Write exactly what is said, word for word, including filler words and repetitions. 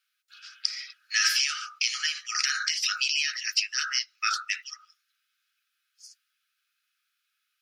Nació en una importante familia de la ciudad de Magdeburgo.